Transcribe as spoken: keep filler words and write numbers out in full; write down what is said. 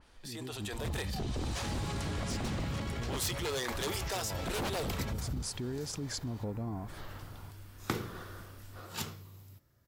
ciento ochenta y tres. Un ciclo de entrevistas revelador. Mysteriously smuggled off.